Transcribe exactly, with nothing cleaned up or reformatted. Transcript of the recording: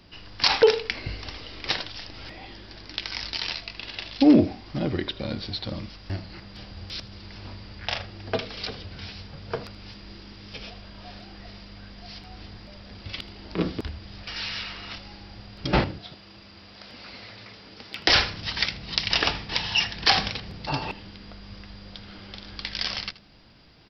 Ooh, overexposed this time.